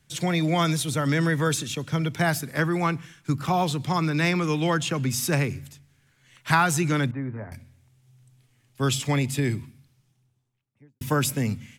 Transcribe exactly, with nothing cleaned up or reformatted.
twenty-one, this was our memory verse. It shall come to pass that everyone who calls upon the name of the Lord shall be saved. How is he going to do that? Verse twenty-two. Here's the first thing.